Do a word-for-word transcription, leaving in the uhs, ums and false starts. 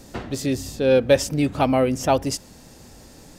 This is uh, best newcomer in Southeast